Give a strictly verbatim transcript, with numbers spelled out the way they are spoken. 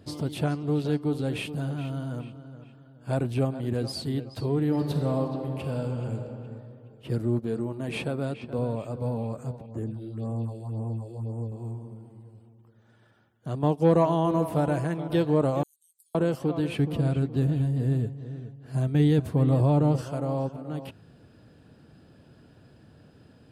تا چند روز گذشتم هر جا میرسید طوری اتراق میکرد که روبرو نشود با ابا عبدالله. اما قرآن و فرهنگ قرآن کار خودشو کرده، همه پلها را خراب نکرد.